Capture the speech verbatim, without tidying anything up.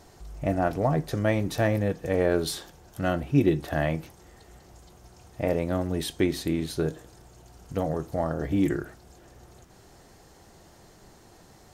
and I'd like to maintain it as an unheated tank, adding only species that don't require a heater.